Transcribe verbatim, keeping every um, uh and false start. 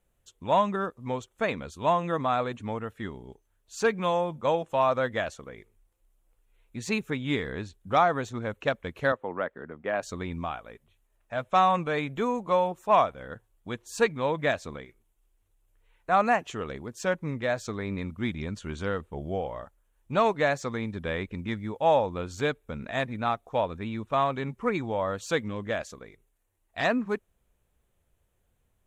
longer, most famous longer mileage motor fuel, Signal Go Farther gasoline. You see, for years, drivers who have kept a careful record of gasoline mileage have found they do go farther with Signal gasoline. Now, naturally, with certain gasoline ingredients reserved for war, no gasoline today can give you all the zip and anti-knock quality you found in pre-war Signal gasoline, and which